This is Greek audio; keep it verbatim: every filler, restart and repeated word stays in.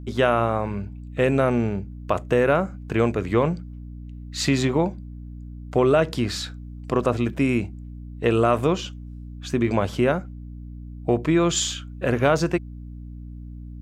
για έναν πατέρα τριών παιδιών, σύζυγο, Πολάκης πρωταθλητή Ελλάδος στην πυγμαχία, ο οποίος εργάζεται